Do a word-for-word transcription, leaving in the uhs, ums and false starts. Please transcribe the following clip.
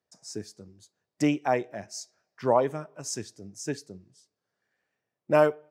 systems, D A S, driver assistance systems. Now,